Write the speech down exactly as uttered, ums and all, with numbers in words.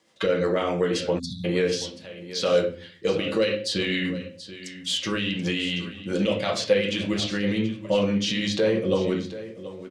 going around really spontaneous. So it'll be great to stream the the knockout stages we're streaming on Tuesday, along with